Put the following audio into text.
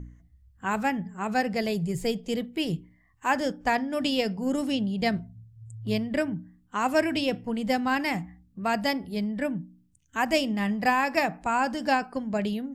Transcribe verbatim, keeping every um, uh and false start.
அவன் அவர்களை திசை திருப்பி, அது தன்னுடைய குருவின் இடம் என்றும் அவருடைய புனிதமான வதன் என்றும் அதை நன்றாக பாதுகாக்கும்படியும்